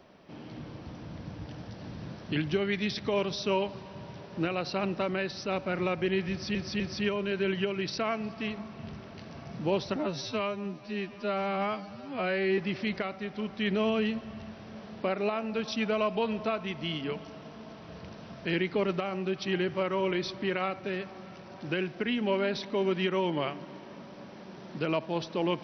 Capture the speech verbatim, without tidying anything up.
Il giovedì scorso, nella Santa Messa per la benedizione degli Oli Santi, Vostra Santità ha edificato tutti noi, parlandoci della bontà di Dio e ricordandoci le parole ispirate del primo Vescovo di Roma, dell'Apostolo